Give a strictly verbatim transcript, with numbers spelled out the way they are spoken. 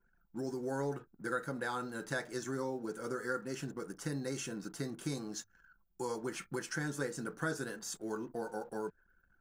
rule the world. They're going to come down and attack Israel with other Arab nations, but the ten nations, the ten kings, uh, which which translates into presidents or or or, or